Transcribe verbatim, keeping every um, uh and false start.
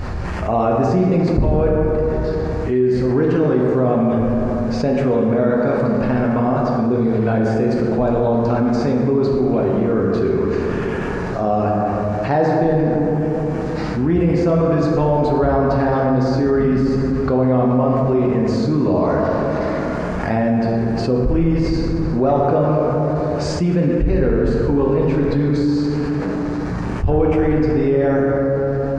Uh, this evening's poet is originally from Central America, from Panama. It's been living in the United States for quite a long time. In Saint Louis for, what, a year or two. Uh, has been reading some of his poems around town in a series going on monthly in Soulard. And so please welcome Stephen Pitters, who will introduce Poetry into the Air